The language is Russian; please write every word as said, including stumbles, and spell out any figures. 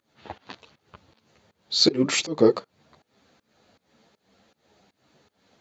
салют что как